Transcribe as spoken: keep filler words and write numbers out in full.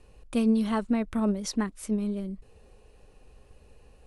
Then you have my promise, Maximilian.